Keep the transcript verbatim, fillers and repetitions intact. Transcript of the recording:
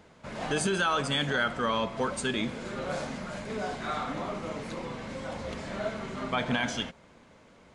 This is Alexandria, after all, port city. If I can actually